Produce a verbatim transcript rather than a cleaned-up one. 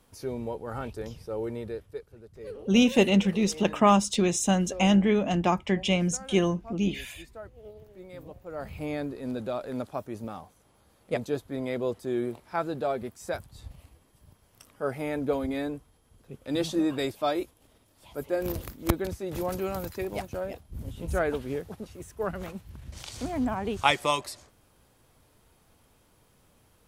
Assume what we're hunting, so we need it fit for the table. Leaf had introduced lacrosse to his sons Andrew and Doctor James Gill Leaf. We start being able to put our hand in the do- in the puppy's mouth, yep. and just being able to have the dog accept her hand going in. Initially, they fight, but then you're going to see. Do you want to do it on the table yeah, and try yeah. it? You can try it over here. When she's squirming. Come here, naughty. Hi, folks.